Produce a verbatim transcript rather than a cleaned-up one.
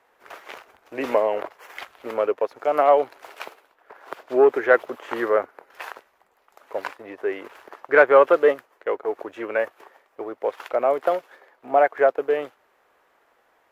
limão, me manda para o próximo canal. O outro já cultiva, como se diz aí, graviola também, que é o que eu cultivo, né? Eu vou e posto no canal. Então, maracujá também.